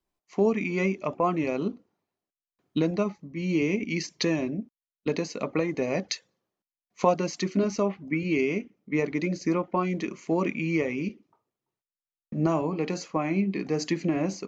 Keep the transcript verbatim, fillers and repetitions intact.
four E I upon L, length of B A is ten. Let us apply that. For the stiffness of B A, we are getting zero point four E I. Now let us find the stiffness